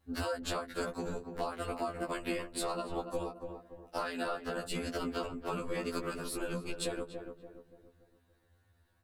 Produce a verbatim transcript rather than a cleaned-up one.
జాట్కర్కు పాటలు పాడడం అంటే చాలా మక్కువ. ఆయన తన జీవితాంతం పలు వేదిక ప్రదర్శనలు ఇచ్చారు.